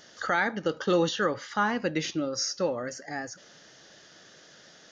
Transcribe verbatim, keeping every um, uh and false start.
described the closure of five additional stores as